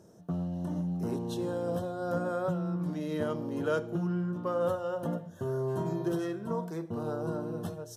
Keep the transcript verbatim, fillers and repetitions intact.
Échame a mí la culpa de lo que pasa.